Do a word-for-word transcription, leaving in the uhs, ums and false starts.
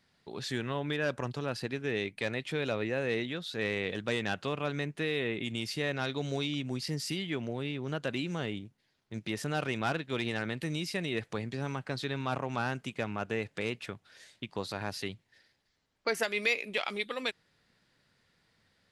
Si uno mira de pronto las series de, que han hecho de la vida de ellos, eh, el vallenato realmente inicia en algo muy, muy sencillo, muy una tarima y empiezan a rimar, que originalmente inician y después empiezan más canciones más románticas, más de despecho y cosas así. Pues a mí me, yo, a mí por lo menos